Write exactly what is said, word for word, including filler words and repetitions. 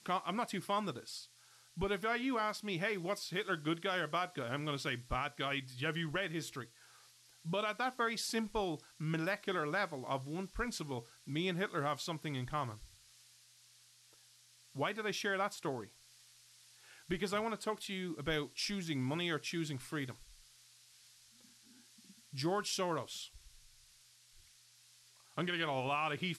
I'm not too fond of this. But if you ask me, hey, what's Hitler, good guy or bad guy? I'm going to say bad guy. Have you read history? But at that very simple molecular level of one principle, me and Hitler have something in common. Why did I share that story? Because I want to talk to you about choosing money or choosing freedom. George Soros. I'm going to get a lot of heat